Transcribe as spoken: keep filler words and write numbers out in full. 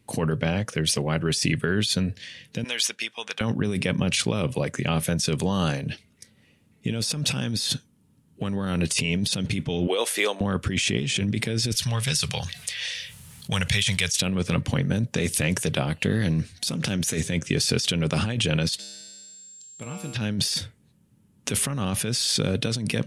quarterback, there's the wide receivers, and then there's the people that don't really get much love, like the offensive line. You know, sometimes when we're on a team, some people will feel more appreciation because it's more visible. When a patient gets done with an appointment, they thank the doctor, and sometimes they thank the assistant or the hygienist. But oftentimes, the front office uh, doesn't get